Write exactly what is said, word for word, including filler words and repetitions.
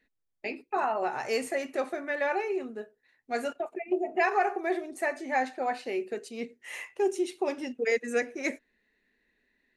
Nem fala. Esse aí teu foi melhor ainda. Mas eu tô feliz até agora com meus vinte e sete reais que eu achei, que eu tinha que eu tinha escondido eles aqui.